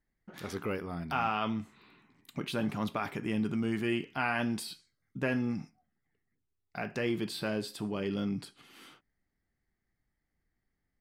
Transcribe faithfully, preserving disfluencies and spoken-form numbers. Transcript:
That's a great line. Um, which then comes back at the end of the movie. And then uh, David says to Wayland,